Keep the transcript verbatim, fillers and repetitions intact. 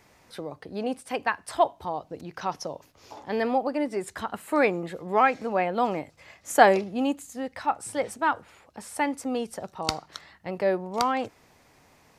to rock it. You need to take that top part that you cut off, and then what we're going to do is cut a fringe right the way along it. So you need to cut slits about a centimetre apart and go right